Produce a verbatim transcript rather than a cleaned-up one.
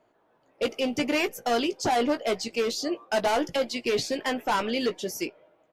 It integrates early childhood education, adult education and family literacy.